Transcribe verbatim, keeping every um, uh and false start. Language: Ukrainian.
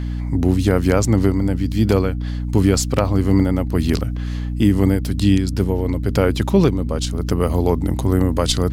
Був я в'язним, ви мене відвідали, був я спраглий, ви мене напоїли. І вони тоді здивовано питають, і коли ми бачили тебе голодним, коли ми бачили